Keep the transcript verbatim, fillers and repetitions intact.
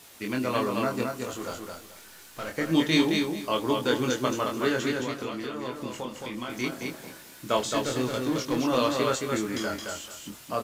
de l'alumnat i el professorat. Per aquest motiu, el grup de Junts per Martorell ha situat la millora del confort climàtic dels centres educatius com una de les seves prioritats.